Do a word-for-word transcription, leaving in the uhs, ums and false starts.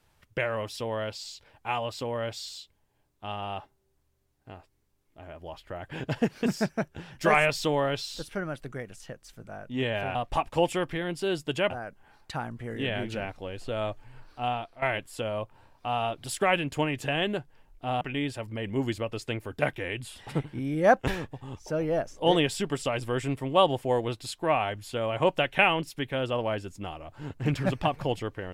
Barosaurus, Allosaurus, uh, uh, I have lost track. Dryosaurus. That's pretty much the greatest hits for that. Yeah. For uh, pop culture appearances, the Jap- that time period. Yeah, region. Exactly. So, uh, all right. So, uh, described in twenty ten, uh, Japanese have made movies about this thing for decades. Yep. So, yes. Only a supersized version from well before it was described. So, I hope that counts because otherwise it's not a, in terms of pop culture appearance.